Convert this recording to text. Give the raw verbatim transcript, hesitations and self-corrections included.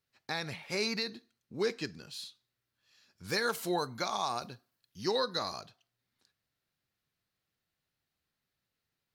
and hated wickedness. Therefore God, your God,